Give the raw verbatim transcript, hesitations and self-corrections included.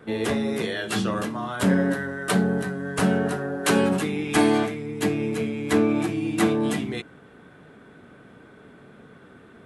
F sharp minor, D, E major.